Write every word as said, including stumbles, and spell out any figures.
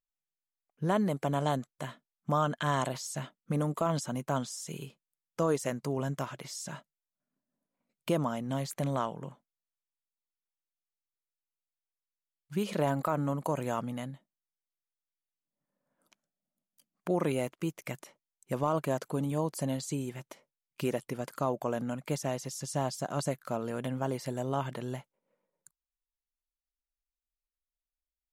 Lännempänä länttä, maan ääressä, minun kansani tanssii, toisen tuulen tahdissa. Kemainnaisten laulu. Vihreän kannun korjaaminen. Purjeet pitkät ja valkeat kuin joutsenen siivet kiirettivät kaukolennon kesäisessä säässä asekallioiden väliselle lahdelle,